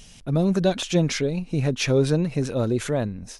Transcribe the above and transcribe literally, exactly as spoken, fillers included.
Among the Dutch gentry he had chosen his early friends.